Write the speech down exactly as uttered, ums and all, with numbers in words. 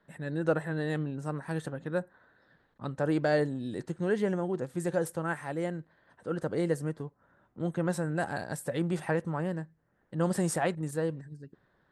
احنا نقدر احنا نعمل نصنع حاجه شبه كده عن طريق بقى التكنولوجيا اللي موجوده في ذكاء اصطناعي حاليا. هتقولي طب ايه لازمته؟ ممكن مثلا لا استعين بيه في حاجات معينه، ان هو مثلا يساعدني ازاي من حاجه زي كده.